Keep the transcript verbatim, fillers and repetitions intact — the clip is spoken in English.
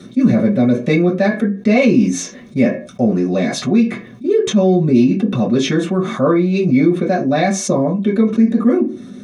You haven't done a thing with that for days. Yet, only last week, you told me the publishers were hurrying you for that last song to complete the group.